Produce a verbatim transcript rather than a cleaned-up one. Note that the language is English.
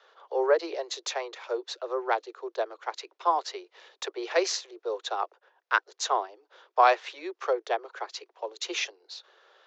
already entertained hopes of a radical Democratic Party to be hastily built up, at the time, by a few pro-democratic politicians.